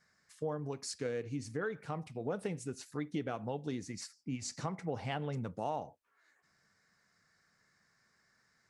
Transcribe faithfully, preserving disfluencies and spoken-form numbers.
Form looks good. He's very comfortable. One of the things that's freaky about Mobley is he's he's comfortable handling the ball.